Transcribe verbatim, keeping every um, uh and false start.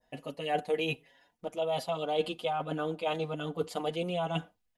मेरे को तो यार थोड़ी मतलब ऐसा हो रहा है कि क्या बनाऊं क्या नहीं बनाऊं, कुछ समझ ही नहीं आ रहा।